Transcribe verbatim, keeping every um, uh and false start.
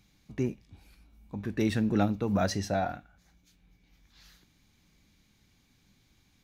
computation ko lang to base sa